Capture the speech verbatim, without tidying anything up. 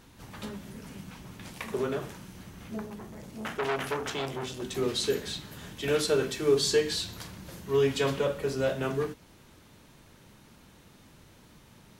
The what now? The one fourteen versus the two oh six. Do you notice how the two oh six really jumped up because of that number?